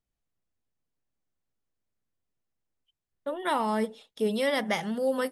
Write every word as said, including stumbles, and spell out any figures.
Đúng rồi, kiểu như là bạn mua mấy